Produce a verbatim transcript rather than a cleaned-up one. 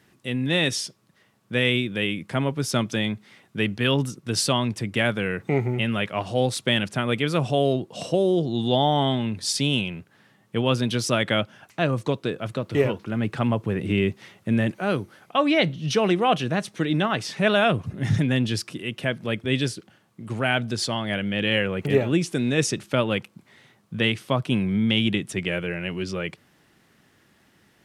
In this, they they come up with something. They build the song together mm-hmm. in like a whole span of time. Like it was a whole whole long scene. It wasn't just like a oh I've got the I've got the yeah. hook. Let me come up with it here, and then oh oh yeah Jolly Roger, that's pretty nice. Hello, and then just it kept like they just grabbed the song out of midair. Like yeah. at least in this, it felt like they fucking made it together, and it was like